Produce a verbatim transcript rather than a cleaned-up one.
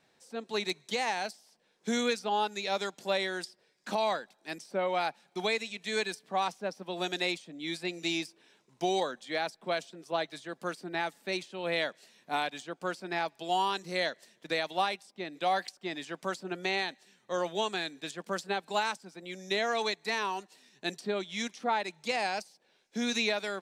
simply to guess who is on the other player's card. And so uh, the way that you do it is process of elimination using these boards. You ask questions like, does your person have facial hair? Uh, does your person have blonde hair? Do they have light skin, dark skin? Is your person a man or a woman? Does your person have glasses? And you narrow it down until you try to guess who the other